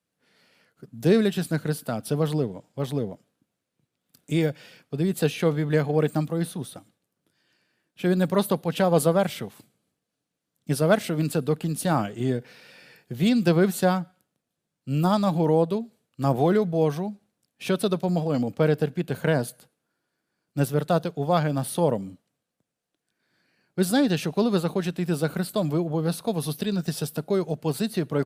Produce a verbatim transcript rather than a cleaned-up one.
Дивлячись на Христа, це важливо, важливо. І подивіться, що Біблія говорить нам про Ісуса. Що Він не просто почав, а завершив. І завершив Він це до кінця. І Він дивився на нагороду, на волю Божу. Що це допомогло Йому? Перетерпіти хрест, не звертати уваги на сором. Ви знаєте, що коли ви захочете йти за Христом, ви обов'язково зустрінетеся з такою опозицією, про